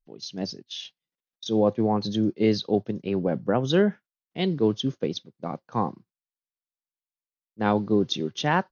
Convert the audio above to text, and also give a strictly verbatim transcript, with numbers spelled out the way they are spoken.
voice message. So what we want to do is open a web browser and go to facebook dot com. Now go to your chat